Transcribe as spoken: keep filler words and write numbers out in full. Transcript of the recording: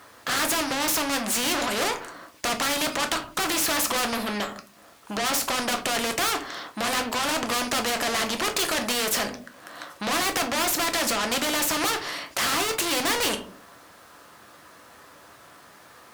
आज मसँग जे भयो तपाईले पटक्क विश्वास गर्नुहुन्न। बस कन्डक्टरले त मलाई गलत गन्तव्यका लागि पो टिकट दिएछन्। मलाई त बसबाट झर्ने बेलासम्म थाहै थिएन नि।